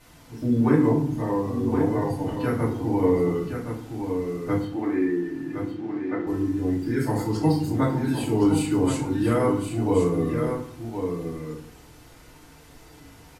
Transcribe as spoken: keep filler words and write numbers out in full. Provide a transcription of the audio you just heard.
Ouais, non, enfin, non, ouais, enfin, en tout cas pas pour, euh, pas pour, euh, pas pour les, pas pour les, pas pour les minorités. Enfin, faut, je pense qu'il faut pas compter sur, sur, sur l'I A, sur, euh, pour, euh,